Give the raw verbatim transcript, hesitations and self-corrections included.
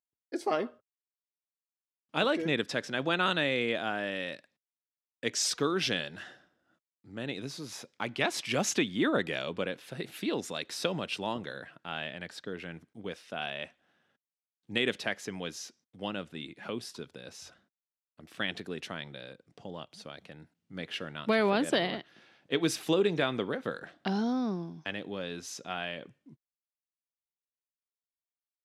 It's fine. I like okay. native Texan. I went on a uh, excursion. Many. This was, I guess, just a year ago, but it, f- it feels like so much longer. Uh, an excursion with uh, native Texan was one of the hosts of this. I'm frantically trying to pull up so I can make sure not. Where to was it? It. It was floating down the river. Oh, and it was uh,